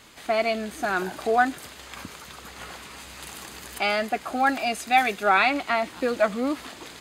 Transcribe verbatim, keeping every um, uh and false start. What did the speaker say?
fed in some corn. And the corn is very dry. I've built a roof